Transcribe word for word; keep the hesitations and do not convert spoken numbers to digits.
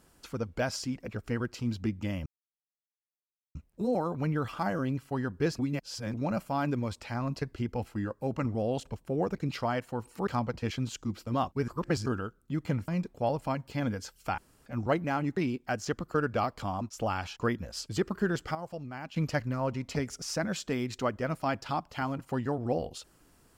for the best seat at your favorite team's big game. Or when you're hiring for your business and want to find the most talented people for your open roles before the Try It for Free competition scoops them up. With ZipRecruiter, you can find qualified candidates fast. And right now you can be at ZipRecruiter.com slash greatness. ZipRecruiter's powerful matching technology takes center stage to identify top talent for your roles.